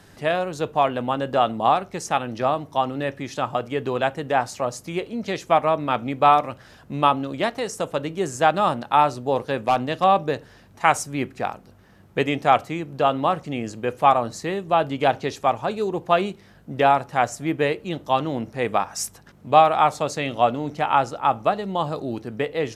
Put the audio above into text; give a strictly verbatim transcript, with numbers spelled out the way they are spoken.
ترز پارلمان دانمارک سرانجام قانون پیشنهادی دولت دستراستی این کشور را مبنی بر ممنوعیت استفاده زنان از برقع و نقاب تصویب کرد. بدین ترتیب دانمارک نیز به فرانسه و دیگر کشورهای اروپایی در تصویب این قانون پیوست. بر اساس این قانون که از اول ماه اوت به اجرا